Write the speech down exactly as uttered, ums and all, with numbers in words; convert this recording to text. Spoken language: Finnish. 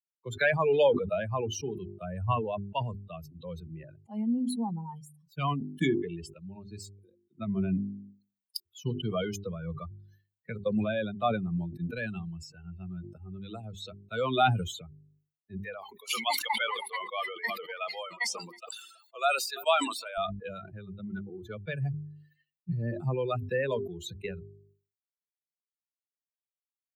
Koska ei halua loukata, ei halua suututtaa, ei halua pahoittaa sen toisen mielen. Toi on niin suomalaista. Se on tyypillistä. Mulla on siis tämmöinen suht hyvä ystävä, joka kertoo mulle eilen tarinan. Me oltiin treenaamassa ja hän sanoi, että hän oli lähdössä, tai on lähdössä. En tiedä, onko se matka peruttu, onko avioliitto vielä voimassa, mutta on lähdössä siis vaimossa ja, ja heillä on tämmöinen uusi perhe. He haluaa lähteä elokuussa kiertämään.